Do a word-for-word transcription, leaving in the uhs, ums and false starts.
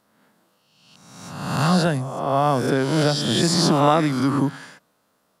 A, to je úžasné, že si sú mladí v duchu.